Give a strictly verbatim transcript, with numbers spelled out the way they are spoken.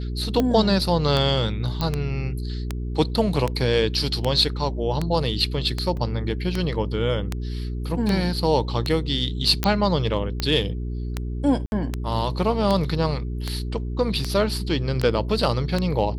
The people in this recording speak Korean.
음. 수도권에서는 한 보통 그렇게 주 두 번씩 하고 한 번에 이십 분씩 수업 받는 게 표준이거든. 그렇게 응, 해서 가격이 이십팔만 원이라 그랬지? 응, 응. 아, 그러면 그냥 조금 비쌀 수도 있는데 나쁘지 않은 편인 것